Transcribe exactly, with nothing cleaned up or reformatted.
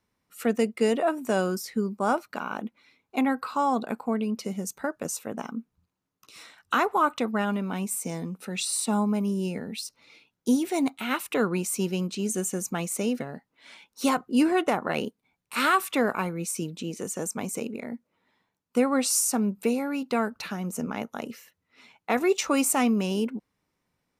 for the good of those who love God and are called according to His purpose for them. I walked around in my sin for so many years, even after receiving Jesus as my Savior. Yep, you heard that right. After I received Jesus as my Savior. There were some very dark times in my life. Every choice I made